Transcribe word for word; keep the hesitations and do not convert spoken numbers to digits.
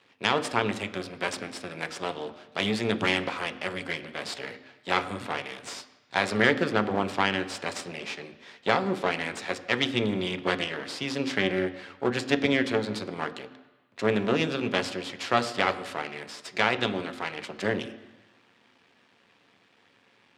Now it's time to take those investments to the next level by using the brand behind every great investor, Yahoo Finance. As America's number one finance destination, Yahoo Finance has everything you need, whether you're a seasoned trader or just dipping your toes into the market. Join the millions of investors who trust Yahoo Finance to guide them on their financial journey.